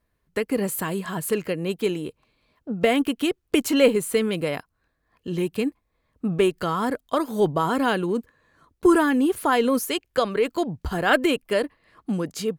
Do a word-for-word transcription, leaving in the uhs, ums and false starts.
تک رسائی حاصل کرنے کے لیے بینک کے پچھلے حصے میں گیا لیکن بیکار اور غبار آلود پرانی فائلوں سے کمرے کو بھرا دیکھ کر مجھے